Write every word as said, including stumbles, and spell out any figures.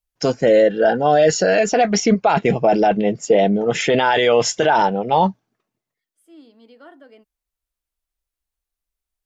Terra, no? E sa- sarebbe simpatico parlarne insieme, uno scenario strano, no? Sì, mi ricordo che